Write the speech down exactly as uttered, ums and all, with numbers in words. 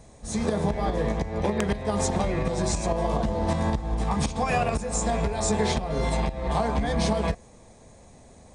Zieht er vorbei und mir wird ganz kalt, das ist Zauberei. Am Steuer, da sitzt der blasse Gestalt, halb Mensch, halb